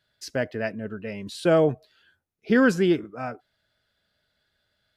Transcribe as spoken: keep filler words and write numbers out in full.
expected at Notre Dame. So here is the uh,